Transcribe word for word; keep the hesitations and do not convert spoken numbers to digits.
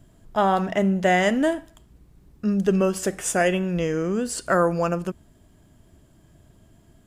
Um, and then the most exciting news, or one of the